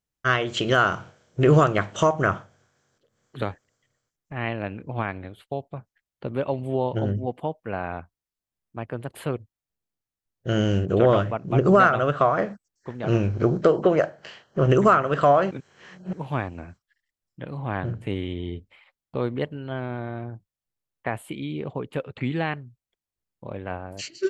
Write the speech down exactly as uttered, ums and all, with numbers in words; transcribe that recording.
Ai chính là nữ hoàng nhạc pop nào? Rồi, ai là nữ hoàng nhạc pop á? Tôi biết ông vua ông Ừ, vua pop là Michael Jackson. ừ, đúng Cho rồi. bạn bạn Nữ công nhận hoàng nó không? mới khó ấy. Công nhận Ừ, không? đúng tôi cũng công nhận. Nhưng mà nữ hoàng nó mới khó ấy. Nữ, nữ hoàng à? Nữ Ừ. hoàng thì tôi biết ờ, ca sĩ hội chợ Thúy Lan, gọi là